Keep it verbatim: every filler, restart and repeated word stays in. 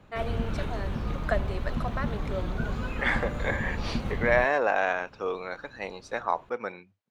Ai nên chắc là lúc cần thì vẫn call back bình thường, đúng không? Thực ra á là thường là khách hàng sẽ họp với mình